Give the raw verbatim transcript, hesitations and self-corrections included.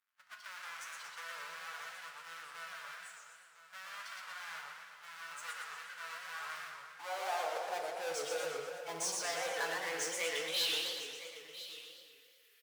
And spread it on a crazy machine.